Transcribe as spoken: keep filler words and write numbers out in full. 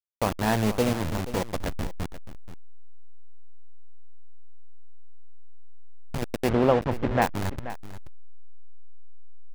ก่อนหน้านี้ก็ยังทำตัวปกติจะรู้เราว่าเขาคิดแบบนั้น